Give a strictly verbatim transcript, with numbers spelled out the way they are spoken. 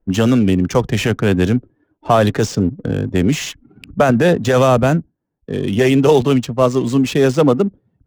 Canım benim, çok teşekkür ederim. Harikasın e, demiş. Ben de cevaben e, yayında olduğum için fazla uzun bir şey yazamadım.